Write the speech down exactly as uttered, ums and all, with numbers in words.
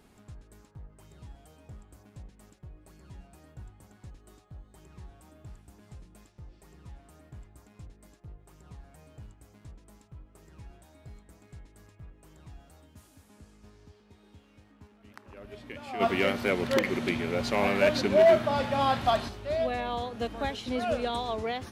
Y'all just can't show up, but y'all have to have a trooper to be here. That's all I'm asking them to do. Well, the question is, will y'all arrest